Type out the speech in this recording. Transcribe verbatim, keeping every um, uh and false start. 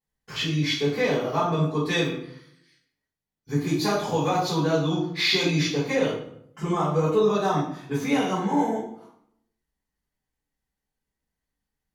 שישתכר. הרמב"ם כותב, וכיצד חובת סעודה זו שישתכר. כלומר, באותו דבר גם, לפי הרמו,